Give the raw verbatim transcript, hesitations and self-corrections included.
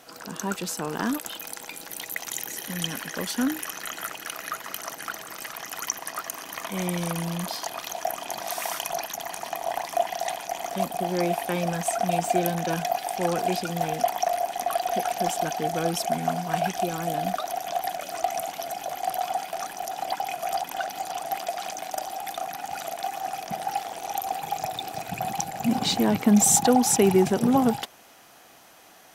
the hydrosol out, scooping out the bottom, and thank the very famous New Zealander for letting me pick his lovely rosemary on Waiheke Island. Actually, I can still see there's a lot of